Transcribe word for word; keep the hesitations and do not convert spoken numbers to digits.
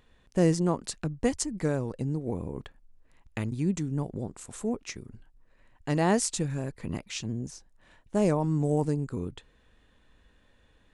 There is not a better girl in the world, and you do not want for fortune. And as to her connections, they are more than good.